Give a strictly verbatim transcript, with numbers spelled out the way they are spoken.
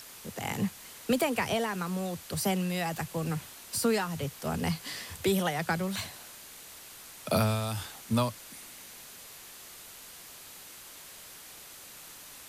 Mitenkä elämä muuttui sen myötä, kun sujahdit tuonne Pihlajakadulle? Öö, no,